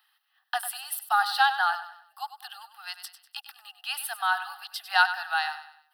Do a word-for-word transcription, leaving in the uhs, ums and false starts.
ਅਜ਼ੀਜ਼ ਪਾਸ਼ਾ ਨਾਲ ਗੁਪਤ ਰੂਪ ਵਿੱਚ ਇੱਕ ਨਿੱਘੇ ਸਮਾਰੋਹ ਵਿੱਚ ਵਿਆਹ ਕਰਵਾਇਆ।